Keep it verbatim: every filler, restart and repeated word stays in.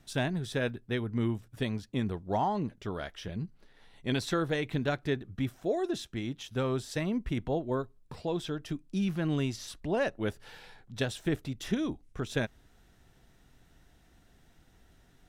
Sen, who said they would move things in the wrong direction. In a survey conducted before the speech, those same people were closer to evenly split, with just fifty-two percent